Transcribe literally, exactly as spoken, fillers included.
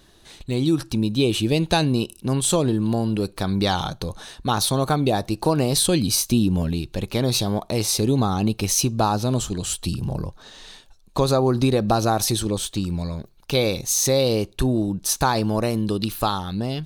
Negli ultimi dieci venti anni non solo il mondo è cambiato, ma sono cambiati con esso gli stimoli, perché noi siamo esseri umani che si basano sullo stimolo. Cosa vuol dire basarsi sullo stimolo? Che se tu stai morendo di fame,